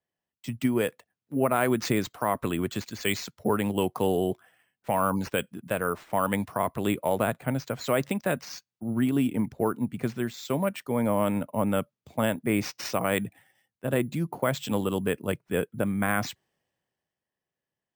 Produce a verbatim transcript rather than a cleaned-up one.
to do it what I would say is properly, which is to say supporting local farms that that are farming properly, all that kind of stuff. So I think that's really important because there's so much going on on the plant-based side that I do question a little bit, like the the mass